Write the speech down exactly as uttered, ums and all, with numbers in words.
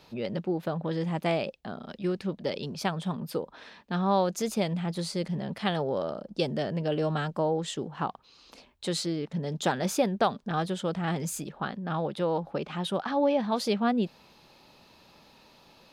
员的部分，或是他在呃 YouTube 的影像创作。然后之前他就是可能看了我演的那个流麻沟十五号，就是可能转了限动，然后就说他很喜欢，然后我就回他说啊，我也好喜欢你